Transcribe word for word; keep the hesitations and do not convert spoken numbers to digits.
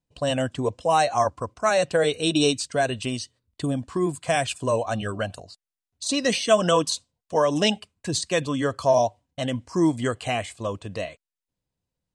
planner to apply our proprietary eighty-eight strategies to improve cash flow on your rentals. See the show notes for a link to schedule your call and improve your cash flow today.